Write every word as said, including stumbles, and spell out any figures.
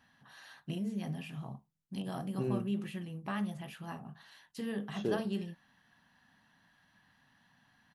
零几年的时候，那个那个货币嗯，不是零八年才出来嘛，就是还不到是，一零。